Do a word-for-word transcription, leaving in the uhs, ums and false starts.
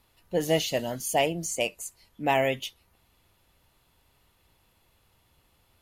position on same-sex marriage